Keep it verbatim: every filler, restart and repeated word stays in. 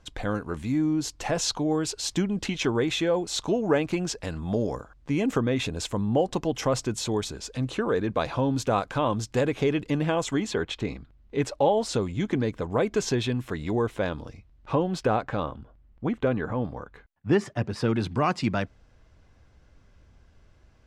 parent reviews, test scores, student-teacher ratio, school rankings, and more. The information is from multiple trusted sources and curated by Homes dot com's dedicated in-house research team. It's all so you can make the right decision for your family. Homes dot com. We've done your homework. This episode is brought to you by